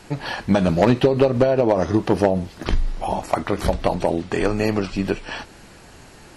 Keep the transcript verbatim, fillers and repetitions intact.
met een monitor daarbij. Dat waren groepen van, oh, afhankelijk van het aantal deelnemers die er